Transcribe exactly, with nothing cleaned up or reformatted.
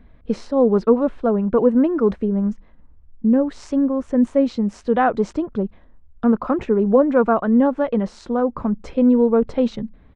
His soul was overflowing, but with mingled feelings. No single sensation stood out distinctly. On the contrary, one drove out another in a slow, continual rotation.